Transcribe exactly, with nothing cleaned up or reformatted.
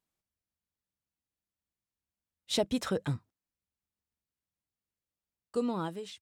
Chapitre un. Comment avais-je